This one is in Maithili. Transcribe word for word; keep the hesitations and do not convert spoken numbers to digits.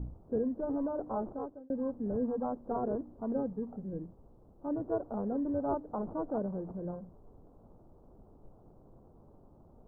फिल्म का हमार आशा के अनुरूप नहीं होबा कारण हमरा दुख भेल। हम एकर आनंद लेबाक आशा कर रहल छलहुँ।